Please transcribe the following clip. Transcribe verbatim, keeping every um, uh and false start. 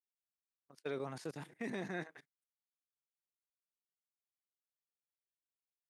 No se le conoce también.